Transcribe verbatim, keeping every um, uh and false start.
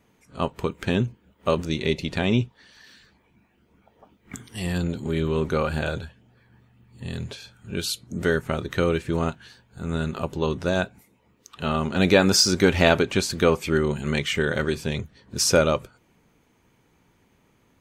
output pin of the ATtiny, and we will go ahead and just verify the code if you want, and then upload that. Um, and again, this is a good habit just to go through and make sure everything is set up